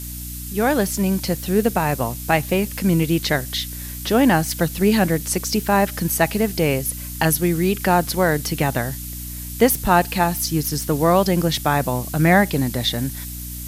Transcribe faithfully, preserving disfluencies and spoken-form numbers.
You're listening to Through the Bible by Faith Community Church. Join us for three hundred sixty-five consecutive days as we read God's Word together. This podcast uses the World English Bible, American Edition,